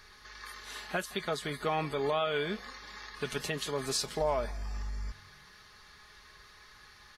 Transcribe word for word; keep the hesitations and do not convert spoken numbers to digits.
That's because we've gone below the potential of the supply.